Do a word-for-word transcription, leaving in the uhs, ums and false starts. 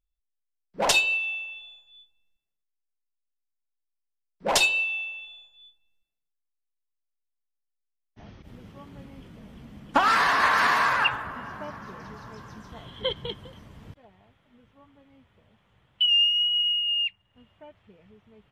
There's one beneath us. There's Fred here who's making